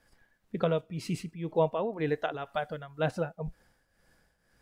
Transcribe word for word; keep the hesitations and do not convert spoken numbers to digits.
Tapi kalau P C C P U korang power boleh letak lapan atau enam belas lah.